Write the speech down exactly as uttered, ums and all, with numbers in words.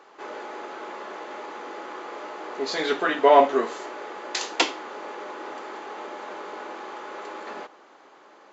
These things are pretty bomb-proof.